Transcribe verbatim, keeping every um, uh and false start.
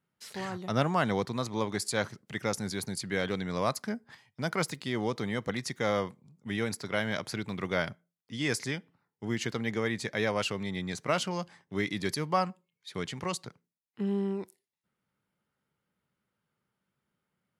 Слали. А нормально. Вот у нас была в гостях прекрасно известная тебе Алена Миловацкая. Она как раз-таки, вот у нее политика в ее инстаграме абсолютно другая. Если вы что-то мне говорите, а я вашего мнения не спрашивала, вы идете в бан. Все очень просто. Mm.